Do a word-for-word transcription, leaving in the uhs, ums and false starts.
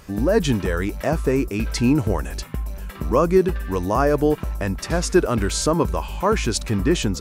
Legendary F A eighteen Hornet. Rugged, reliable, and tested under some of the harshest conditions